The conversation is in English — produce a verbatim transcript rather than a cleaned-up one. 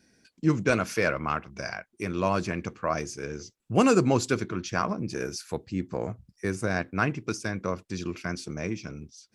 You've done a fair amount of that in large enterprises. One of the most difficult challenges for people is that ninety percent of digital transformations